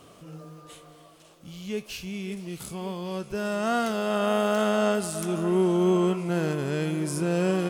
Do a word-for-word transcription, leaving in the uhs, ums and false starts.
یکی میخواد از رو نیزه